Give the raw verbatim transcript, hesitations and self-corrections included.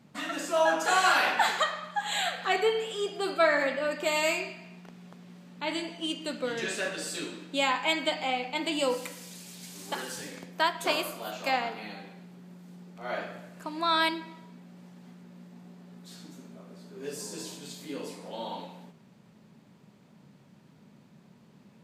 Did this all the time. I didn't eat the bird, okay? I didn't eat the bird. You just had the soup. Yeah, and the egg and the yolk. That, that tastes good. All right. Come on. This, this just feels wrong.